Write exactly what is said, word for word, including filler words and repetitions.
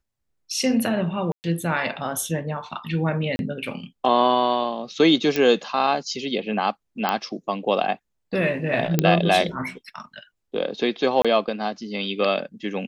现在的话，我是在呃私人药房，就外面那种。哦，所以就是他其实也是拿拿处方过来，对对，来很多来来，都是拿处方的。对，所以最后要跟他进行一个这种